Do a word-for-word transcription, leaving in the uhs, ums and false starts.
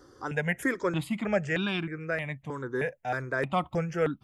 அந்த மிட்ஃபீல்ட் கொஞ்சம் சீக்கிரமா ஜெல்ல இருக்குன்னு தான் எனக்கு தோணுது. அண்ட் ஐ தாட் கொஞ்சம்